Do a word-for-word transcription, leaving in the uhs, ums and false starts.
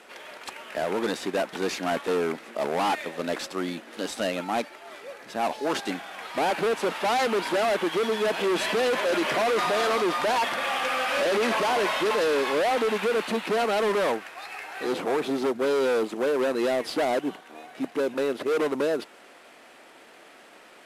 Yeah, we're going to see that position right there a lot of the next three, this thing. And Mike is out horsed him. Mike hits a fireman's now after giving up to escape, and he caught his man on his back. And he's got to get a, well, did he get a two count? I don't know. His horses his way, his way around the outside. Keep that man's head on the man's